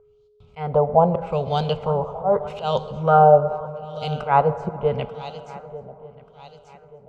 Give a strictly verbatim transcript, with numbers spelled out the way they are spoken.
and a wonderful, wonderful, heartfelt love and gratitude and gratitude.